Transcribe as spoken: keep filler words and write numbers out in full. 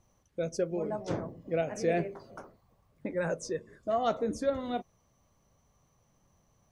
Grazie a voi. Buon lavoro. Grazie. Eh. Grazie. No, attenzione a una